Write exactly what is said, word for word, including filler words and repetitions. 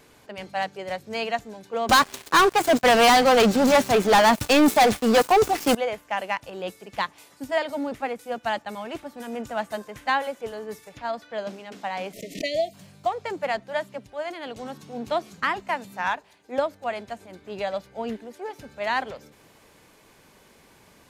También para Piedras Negras, Monclova, aunque se prevé algo de lluvias aisladas en Saltillo con posible descarga eléctrica. Sucede algo muy parecido para Tamaulipas, un ambiente bastante estable, cielos despejados predominan para este estado, con temperaturas que pueden en algunos puntos alcanzar los cuarenta centígrados o inclusive superarlos.